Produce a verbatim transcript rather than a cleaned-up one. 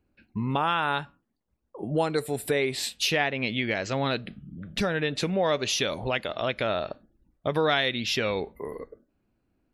my wonderful face chatting at you guys. I want to turn it into more of a show, like a, like a, a variety show